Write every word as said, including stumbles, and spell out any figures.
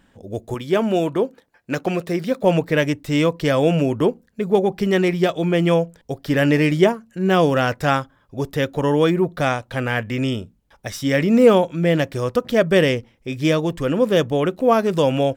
gũkũria mũndũ na kũmũteithia kwamũkĩra gĩtĩo kĩa ũmũndũ nĩguo gũkinyanĩria ũmenyo, ũkiranĩrĩria na ũrata gũtekũrorwo iruka kana ndini. Aciari nĩo mena kĩhoto kĩa mbere gĩa gũtua nĩ mũthemba ũrĩkũ wa gĩthomo